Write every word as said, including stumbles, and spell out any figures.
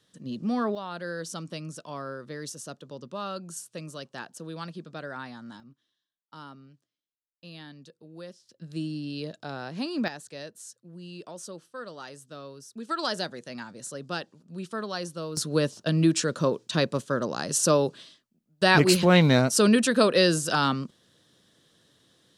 need more water. Some things are very susceptible to bugs, things like that. So we want to keep a better eye on them. Um, and with the uh, hanging baskets, we also fertilize those. We fertilize everything, obviously, but we fertilize those with a NutriCoat type of fertilize. So that Explain we, that. So NutriCoat is um,